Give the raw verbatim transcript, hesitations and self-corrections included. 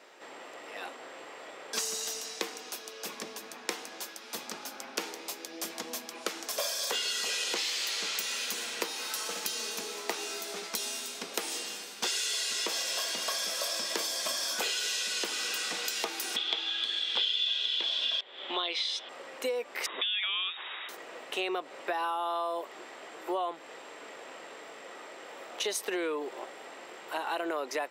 My stick came about, well, just through, I don't know exactly.